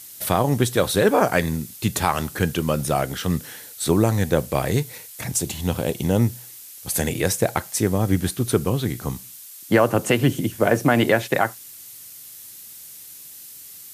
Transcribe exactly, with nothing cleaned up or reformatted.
Erfahrung, bist ja auch selber ein Titan, könnte man sagen. Schon so lange dabei. Kannst du dich noch erinnern, was deine erste Aktie war? Wie bist du zur Börse gekommen? Ja, tatsächlich. Ich weiß, meine erste Aktie